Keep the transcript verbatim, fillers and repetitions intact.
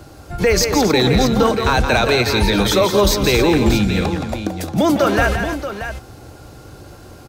Descubre el mundo a través de los ojos de un niño. Mundo Land.